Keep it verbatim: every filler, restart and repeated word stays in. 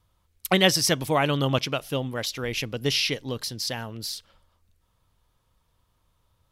And as I said before, I don't know much about film restoration, but this shit looks and sounds